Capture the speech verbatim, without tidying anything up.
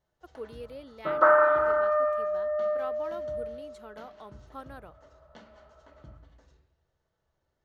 କୋଡ଼ିଏରେ ଲ୍ୟାଣ୍ଡଫଲ୍ ହେବାକୁ ଥିବା ପ୍ରବଳ ଘୂର୍ଣ୍ଣିଝଡ଼ ଅମ୍ଫନର